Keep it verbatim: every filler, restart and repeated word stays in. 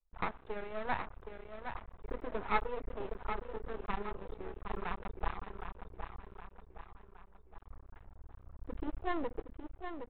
Astereola, astereola, this is an obvious case of superfinal issues on lack of balance. The piece one, the piece one, the